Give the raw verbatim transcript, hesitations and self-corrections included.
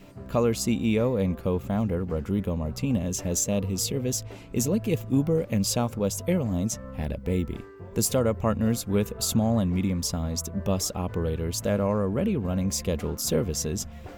Color C E O and co-founder Rodrigo Martinez has said his service is like if Uber and Southwest Airlines had a baby. The startup partners with small and medium-sized bus operators that are already running scheduled services,